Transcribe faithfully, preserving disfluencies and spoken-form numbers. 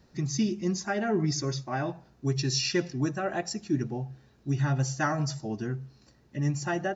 You can see inside our resource file, which is shipped with our executable, we have a sounds folder, and inside that